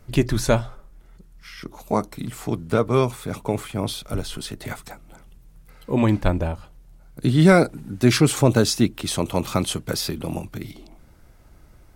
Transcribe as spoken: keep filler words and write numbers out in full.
Qu'est tout ça ? Je crois qu'il faut d'abord faire confiance à la société afghane. Au moins entendre. Il y a des choses fantastiques qui sont en train de se passer dans mon pays.